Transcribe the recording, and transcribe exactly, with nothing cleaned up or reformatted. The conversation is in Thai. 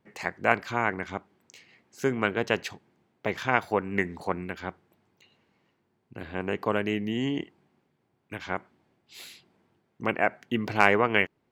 แท็กด้านข้างนะครับซึ่งมันก็จะไปฆ่าคนหนึ่งคนนะครับนะฮะในกรณีนี้นะครับมันแอบอิมพลายว่าไง